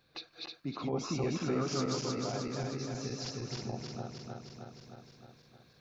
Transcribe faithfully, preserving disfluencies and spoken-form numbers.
because he is